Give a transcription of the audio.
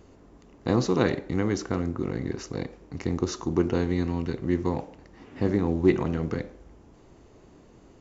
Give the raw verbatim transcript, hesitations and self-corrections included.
and also like in a way it's kind of good I guess, like you can go scuba diving and all that without having a weight on your back.